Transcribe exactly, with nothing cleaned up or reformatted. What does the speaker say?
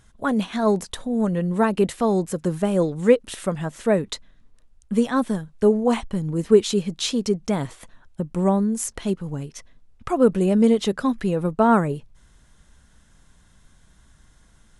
One held torn and ragged folds of the veil ripped from her throat, the other the weapon with which she had cheated death, a bronze paperweight, probably a miniature copy of a Bari.